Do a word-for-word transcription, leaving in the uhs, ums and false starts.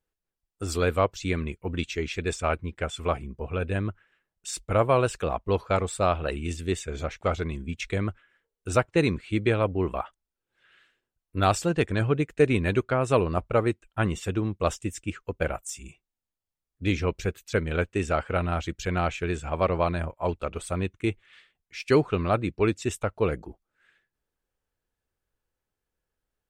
Zleva příjemný obličej šedesátníka s vlahým pohledem, zprava lesklá plocha rozsáhlé jizvy se zaškvařeným víčkem, za kterým chyběla bulva. Následek nehody, který nedokázalo napravit ani sedm plastických operací. Když ho před třemi lety záchranáři přenášeli z havarovaného auta do sanitky, šťouchl mladý policista kolegu.